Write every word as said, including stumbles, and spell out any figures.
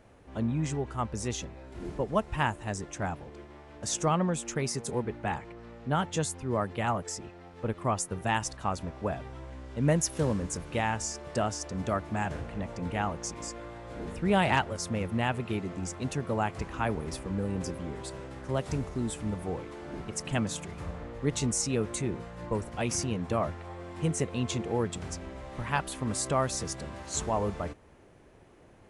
Unusual composition, but what path has it traveled? Astronomers trace its orbit back, not just through our galaxy, but across the vast cosmic web. Immense filaments of gas, dust, and dark matter connecting galaxies. three I Atlas may have navigated these intergalactic highways for millions of years, collecting clues from the void. Its chemistry, rich in C O two, both icy and dark, hints at ancient origins, perhaps from a star system swallowed by